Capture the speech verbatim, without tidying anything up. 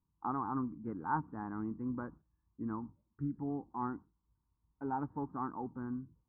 I don't I don't get laughed at or anything, but you know, people aren't. A lot of folks aren't open